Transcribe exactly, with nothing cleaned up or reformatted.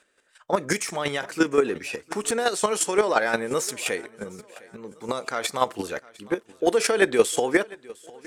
Ama güç manyaklığı böyle bir şey. Putin'e sonra soruyorlar yani nasıl bir şey, buna karşı ne yapılacak gibi. O da şöyle diyor: Sovyet